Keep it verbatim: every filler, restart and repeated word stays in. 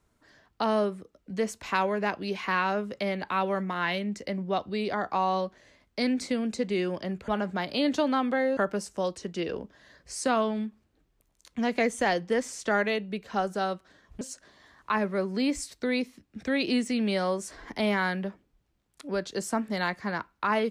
of this power that we have in our mind and what we are all in tune to do, and one of my angel numbers, purposeful to do. So, like I said, this started because of I released three three easy meals, and which is something I kind of I